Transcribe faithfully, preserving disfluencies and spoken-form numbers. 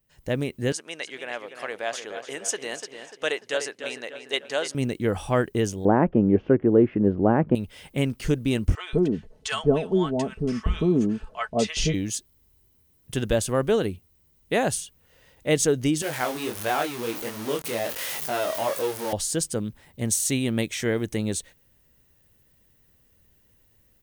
That mean doesn't mean that you're going to have a cardiovascular incident, but it doesn't mean that it does mean that your heart is lacking, your circulation is lacking, and could be improved. Don't, Don't we want, want to improve, improve our, our tissues t- to the best of our ability? Yes. And so these are how we evaluate and look at uh, our overall system and see and make sure everything is